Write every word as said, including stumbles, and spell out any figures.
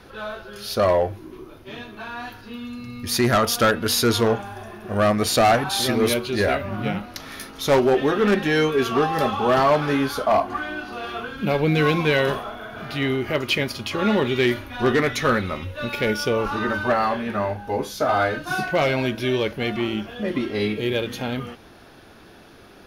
So you see how it's starting to sizzle around the sides? See those? Edges yeah. There? Yeah. So what we're going to do is we're going to brown these up. Now when they're in there, do you have a chance to turn them, or do they? We're going to turn them. Okay, so we're going to brown, you know, both sides. You could probably only do like maybe maybe eight eight at a time.